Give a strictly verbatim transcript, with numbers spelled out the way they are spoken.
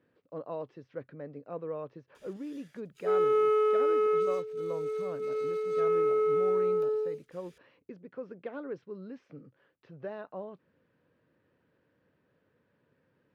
on artists recommending other artists. A really good gallery. Galleries that have lasted a long time, like the Listen Gallery, like Maureen, like Sadie Coles, is because the gallerists will listen to their art.